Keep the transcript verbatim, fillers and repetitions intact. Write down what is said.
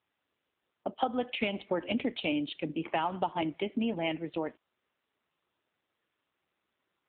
A public transport interchange can be found behind Disneyland Resort.